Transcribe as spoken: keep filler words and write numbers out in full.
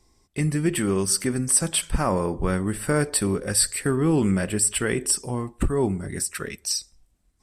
Individuals given such power were referred to as curule magistrates or pro-magistrates.